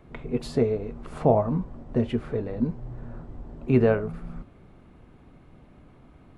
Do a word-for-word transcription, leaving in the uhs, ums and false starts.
It's a form that you fill in, either